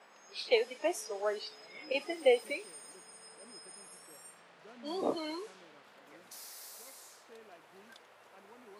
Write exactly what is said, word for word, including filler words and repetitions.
cheio de pessoas, entendessem? Uhum.